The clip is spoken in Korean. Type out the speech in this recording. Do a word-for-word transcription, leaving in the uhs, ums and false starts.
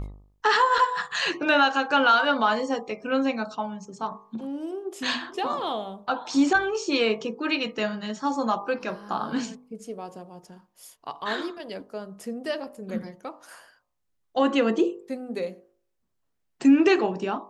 근데 나 가끔 라면 많이 살 때 그런 생각하면서 사. 음, 진짜? 어, 아, 비상시에 개꿀이기 때문에 사서 나쁠 게 없다 아, 하면서. 그치, 맞아, 맞아. 아, 아니면 약간 등대 같은 데 응. 갈까? 어디, 어디? 등대. 등대가 어디야?